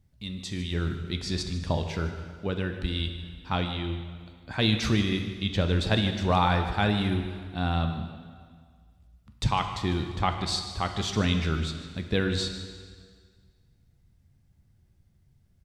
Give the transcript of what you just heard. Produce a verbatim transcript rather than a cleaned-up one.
into your existing culture, whether it be how you how you treat each other's, how do you drive, how do you um, talk to talk to talk to strangers. Like there's